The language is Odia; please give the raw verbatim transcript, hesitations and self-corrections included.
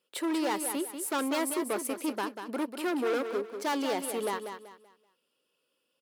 ଛୁଳି ଆସି ସନ୍ନ୍ୟାସୀ ବସିଥିବା ବୃକ୍ଷ ମୂଳକୁ ଚାଲି ଆସିଲା।